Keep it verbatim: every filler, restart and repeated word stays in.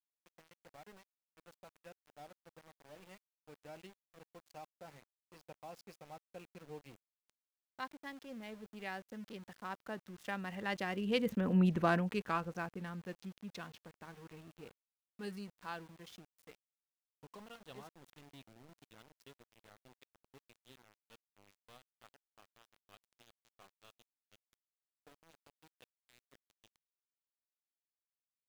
करने के बारे में जो दस्तावेजात अदालत को जमा करवाई है वो जाली और खुद साख्ता है। इस दरख्वास्त की समाअत कल फिर होगी। पाकिस्तान के नए वज़ीर आज़म के इंतखाब का दूसरा मरहला जारी है, जिसमें उम्मीदवारों के कागजात नामजदगी की जांच पड़ताल हो रही है। मज़ीद हारून रशीद से। हुक्मरान जमात मुस्लिम लीग नून की जानिब से वज़ीर आज़म के पद के लिए नामजद उम्मीदवार शाहिद खान अब्बास ने अपने कागजात